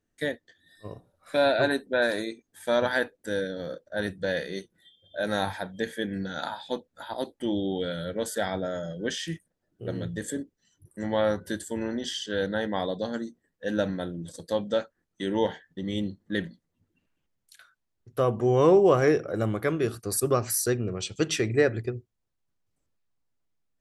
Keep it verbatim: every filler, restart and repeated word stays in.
كان. اه. فقالت بقى ايه، فراحت آه، قالت بقى ايه، انا هدفن، هحط هحطه آه، راسي على وشي لما مم. اتدفن، وما تدفنونيش آه، نايمة على ظهري الا لما الخطاب ده يروح لمين، لابني. طب وهو هي... لما كان بيغتصبها في السجن ما شافتش رجليه قبل كده؟